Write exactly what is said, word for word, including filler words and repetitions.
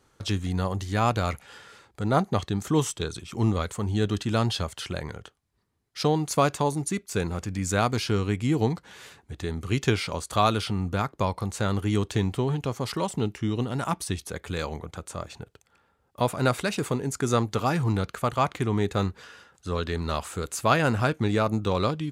Rajivina und Jadar, benannt nach dem Fluss, der sich unweit von hier durch die Landschaft schlängelt. Schon zweitausendsiebzehn hatte die serbische Regierung mit dem britisch-australischen Bergbaukonzern Rio Tinto hinter verschlossenen Türen eine Absichtserklärung unterzeichnet. Auf einer Fläche von insgesamt dreihundert Quadratkilometern soll demnach für zweieinhalb Milliarden Dollar die